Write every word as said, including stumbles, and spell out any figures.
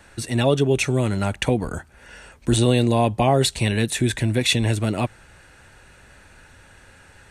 is ineligible to run in October. Brazilian law bars candidates whose conviction has been up